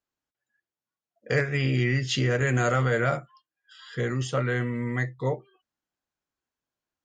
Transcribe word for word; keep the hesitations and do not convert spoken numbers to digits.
Herri iritziaren arabera, Jerusalemeko